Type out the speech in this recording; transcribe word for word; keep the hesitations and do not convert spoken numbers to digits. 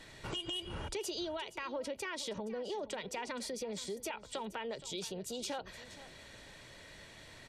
这起意外，大货车驾驶红灯右转，加上视线死角，撞翻了直行机车。